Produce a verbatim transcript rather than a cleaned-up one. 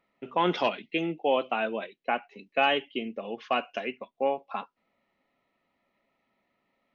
剛才經過大圍隔田街見到發仔哥哥拍